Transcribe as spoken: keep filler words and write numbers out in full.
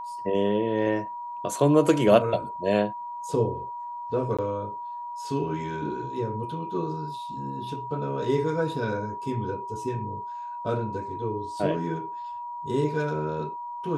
へえ。あ、そんな時があったんだから、ね。そう。だから、そういう、いや、もともとし初っ端は映画会社勤務だったせいもあるんだけど、はい。そういう映画